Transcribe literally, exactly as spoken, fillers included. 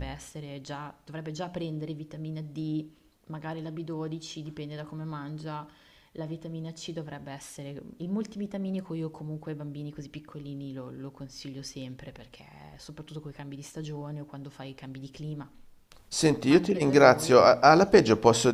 dovrebbe essere già, dovrebbe già prendere vitamina D, magari la B dodici, dipende da come mangia, la vitamina C dovrebbe essere, il multivitaminico io comunque ai bambini così piccolini lo, lo consiglio sempre, perché soprattutto con i cambi di stagione o quando fai i cambi di clima. Senti, io ti Anche le ringrazio. A- Alla peggio posso